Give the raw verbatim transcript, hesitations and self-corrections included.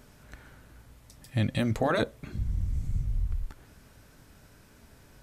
and import it.